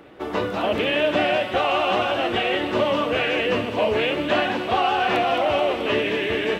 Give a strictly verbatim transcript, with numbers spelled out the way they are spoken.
Out here they're gonna make for rain, for wind and fire only.